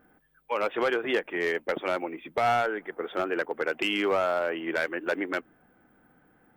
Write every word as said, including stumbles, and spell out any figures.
Bueno, hace varios días que personal municipal, que personal de la cooperativa y la, la misma